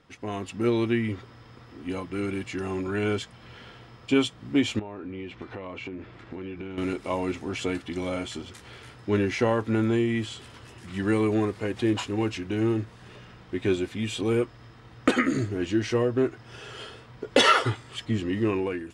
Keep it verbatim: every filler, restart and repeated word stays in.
responsibility. Y'all do it at your own risk. Just be smart and use precaution when you're doing it. Always wear safety glasses. When you're sharpening these, you really want to pay attention to what you're doing, because if you slip as you're sharpening it, excuse me, you're going to lay your